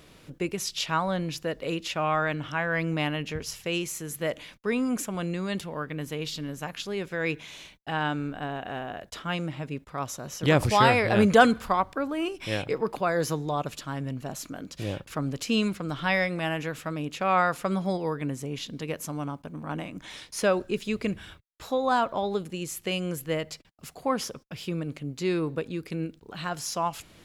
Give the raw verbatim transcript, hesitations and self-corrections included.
The biggest challenge that H R and hiring managers face is that bringing someone new into organization is actually a very um, uh, uh, time-heavy process. It yeah, require, for sure. Yeah. I mean, done properly, yeah. it requires a lot of time investment yeah. from the team, from the hiring manager, from H R, from the whole organization to get someone up and running. So if you can pull out all of these things that, of course, a human can do, but you can have soft